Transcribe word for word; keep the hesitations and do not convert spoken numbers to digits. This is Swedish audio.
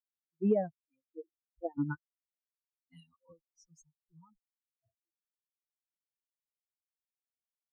deras tränarna. Och som sagt, jag har